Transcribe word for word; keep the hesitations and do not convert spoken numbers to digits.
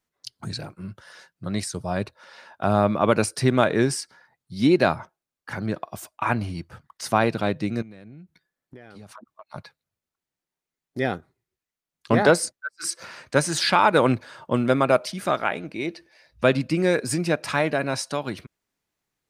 Und ich sage: „Hm, noch nicht so weit.“ Ähm, aber das Thema ist, jeder kann mir auf Anhieb zwei, drei Dinge nennen, die Ja. er verloren hat. Ja. Und Ja. das das ist das ist schade und und wenn man da tiefer reingeht weil die Dinge sind ja Teil deiner Story. Ich